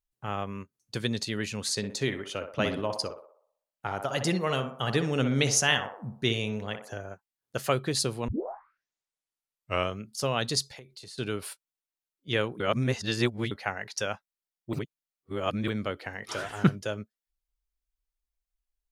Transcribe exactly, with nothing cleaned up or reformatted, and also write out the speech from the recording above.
um, Divinity Original Sin two, which I played a lot of, uh, that I didn't want to. I didn't want to miss out being like the the focus of one. Um, so I just picked a sort of, you know, a Wimbo character, a Wimbo character, and um,